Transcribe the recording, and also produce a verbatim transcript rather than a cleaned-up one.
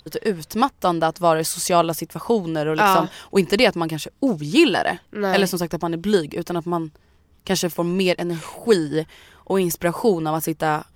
lite utmattande att vara i sociala situationer och, liksom, ja. och inte det att man kanske ogillar det. Nej. Eller som sagt att man är blyg, utan att man kanske får mer energi och inspiration av att sitta